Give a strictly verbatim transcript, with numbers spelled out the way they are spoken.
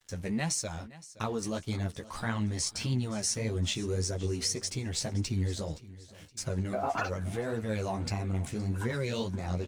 So Vanessa, I was lucky enough to crown Miss Teen U S A when she was, I believe, sixteen or seventeen years old. So I've known her for a very, very long time, and I'm feeling very old now that